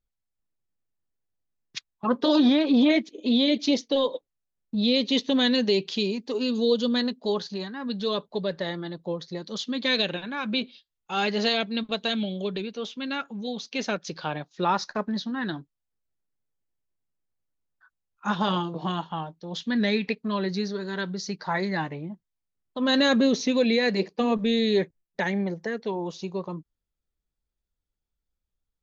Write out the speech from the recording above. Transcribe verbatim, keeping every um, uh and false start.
हाँ तो ये ये ये चीज तो ये चीज तो मैंने देखी। तो ये वो जो मैंने कोर्स लिया ना, अभी जो आपको बताया मैंने कोर्स लिया, तो उसमें क्या कर रहा है ना अभी, आ, जैसे आपने बताया मोंगो डीबी, तो उसमें ना वो उसके साथ सिखा रहे हैं, फ्लास्क आपने सुना है ना। हाँ हाँ हाँ, तो उसमें नई टेक्नोलॉजीज वगैरह भी सिखाई जा रही हैं। तो मैंने अभी उसी को लिया है, देखता हूँ अभी टाइम मिलता है तो उसी को